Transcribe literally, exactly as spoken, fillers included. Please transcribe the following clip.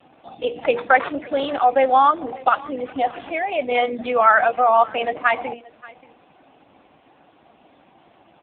it stays fresh and clean all day long. The spot clean is necessary, and then do our overall sanitizing.